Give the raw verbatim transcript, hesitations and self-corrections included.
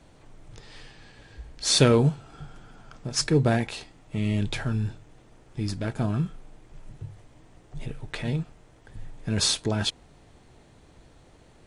So let's go back and turn these back on. Hit OK. And a splash.